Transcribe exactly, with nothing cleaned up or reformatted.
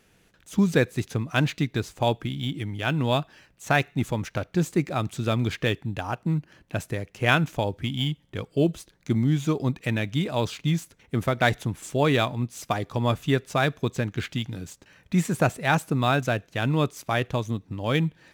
Zusätzlich zum Anstieg des V P I im Januar zeigten die vom Statistikamt zusammengestellten Daten, dass der Kern-V P I, der Obst, Gemüse und Energie ausschließt, im Vergleich zum Vorjahr um zwei Komma zweiundvierzig Prozent gestiegen ist. Dies ist das erste Mal seit Januar zweitausendneun,